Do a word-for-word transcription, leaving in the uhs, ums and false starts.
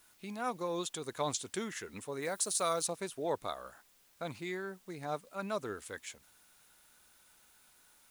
He now goes to the Constitution for the exercise of his war power. And here we have another fiction.